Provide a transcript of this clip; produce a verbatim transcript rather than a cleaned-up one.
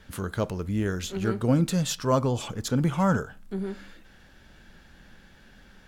for a couple of years, mm-hmm. you're going to struggle. It's going to be harder. Mm-hmm.